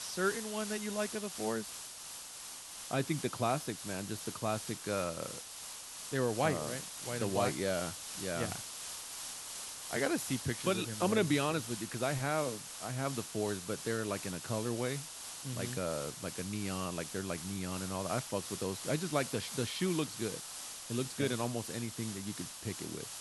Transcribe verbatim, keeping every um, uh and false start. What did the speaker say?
certain one that you like of the Force? I think the classics, man. Just the classic. Uh, they were white, uh, right? White. The white, yeah, yeah. Yeah. I gotta see pictures. But of him I'm gonna be honest with you, because I have, I have the Force, but they're like in a colorway, mm-hmm. like a, like a neon, like they're like neon and all that. I fucks with those. I just like the the shoe looks good. It looks good in almost anything that you could pick it with.